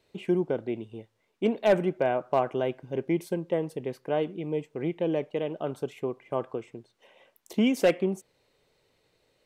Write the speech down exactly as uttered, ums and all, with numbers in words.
शुरू कर देनी है। In every part like repeat sentence, describe image, retell lecture and answer short short questions. Three seconds